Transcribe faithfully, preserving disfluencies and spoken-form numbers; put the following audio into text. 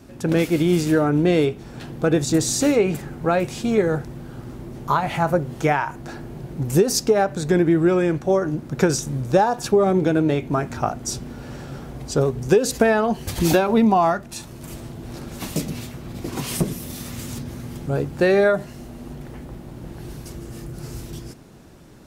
to make it easier on me. But as you see right here, I have a gap. This gap is going to be really important because that's where I'm going to make my cuts. So this panel that we marked right there,